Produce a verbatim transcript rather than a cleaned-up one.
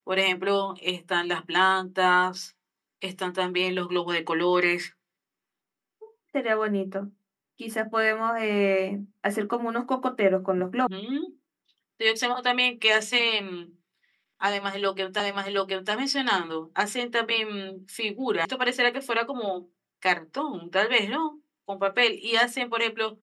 Por ejemplo, están las plantas, están también los globos de colores. Sería bonito. Quizás podemos eh, hacer como unos cocoteros con los globos. Ujú. Estoy observando también que hacen, además de lo que, además de lo que estás mencionando, hacen también figuras. Esto parecerá que fuera como cartón, tal vez, ¿no? Con papel. Y hacen, por ejemplo,